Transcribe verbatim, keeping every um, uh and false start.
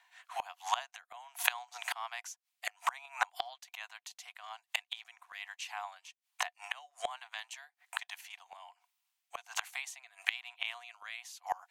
who have led their own films and comics and bringing them all together to take on an even greater challenge that no one Avenger could defeat alone. Whether they're facing an invading alien race or